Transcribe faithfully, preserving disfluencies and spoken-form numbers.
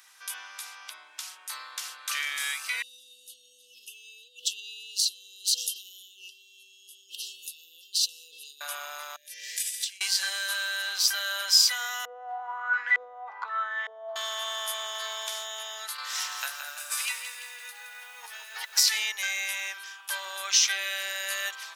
Jesus, the Son of God, have you ever seen him or shared